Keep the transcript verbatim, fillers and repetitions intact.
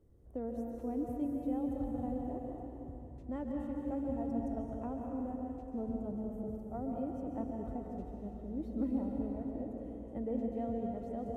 Thirst cleansing gel te gebruiken. Na het douchen kan je huid het ook aanvoelen, omdat het dan heel vochtarm is. Wat eigenlijk heel gek is, want je krijgt geruust, maar ja, zo werkt het. En deze gel die herstelt